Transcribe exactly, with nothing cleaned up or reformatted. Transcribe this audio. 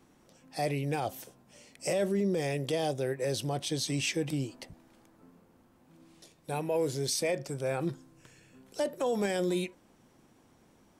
had enough. Every man gathered as much as he should eat. Now Moses said to them, "Let no man eat